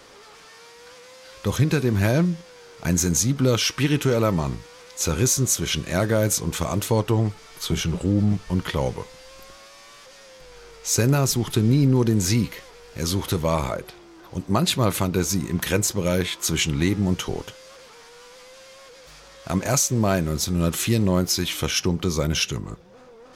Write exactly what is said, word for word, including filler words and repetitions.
Doch hinter dem Helm ein sensibler, spiritueller Mann, zerrissen zwischen Ehrgeiz und Verantwortung, zwischen Ruhm und Glaube. Senna suchte nie nur den Sieg, er suchte Wahrheit. Und manchmal fand er sie im Grenzbereich zwischen Leben und Tod. Am ersten Mai neunzehnhundertvierundneunzig verstummte seine Stimme.